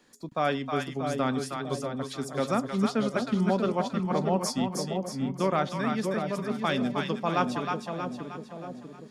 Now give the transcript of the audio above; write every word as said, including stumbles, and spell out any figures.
Tutaj bez dwóch zdań, tak się zgadzam. I myślę, że taki model właśnie promocji doraźnej jest też bardzo fajny, bo dopalacie